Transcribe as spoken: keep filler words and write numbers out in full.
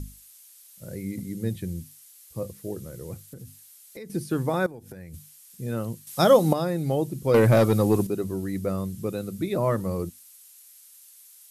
Uh, you, you mentioned Fortnite or what? It's a survival thing. You know, I don't mind multiplayer having a little bit of a rebound, but in the B R mode,